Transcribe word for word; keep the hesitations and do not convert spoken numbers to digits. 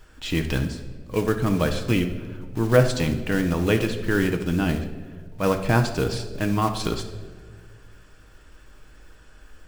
Chieftains, overcome by sleep, were resting during the latest period of the night, while Acastus and Mopsus